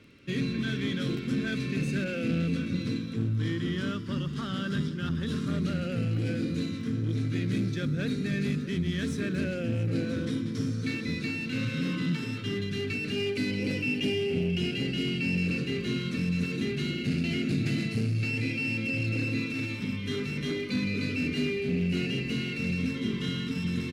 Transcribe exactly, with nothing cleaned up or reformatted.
إن غنى وكلها ابتسامة طير يا فرحة على جناح الحمامة واخذي من جبهتنا للدنيا سلامة.